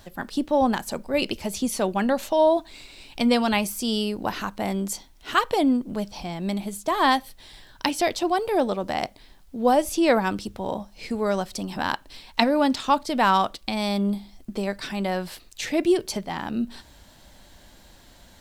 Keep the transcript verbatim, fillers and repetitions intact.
different people, and that's so great because he's so wonderful. And then when I see what happened happen with him and his death, I start to wonder a little bit, was he around people who were lifting him up? Everyone talked about in their kind of tribute to them